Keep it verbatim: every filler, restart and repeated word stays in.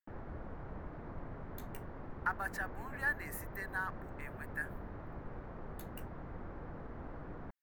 Abacha bụ nri a na-esite n'akpụ enweta.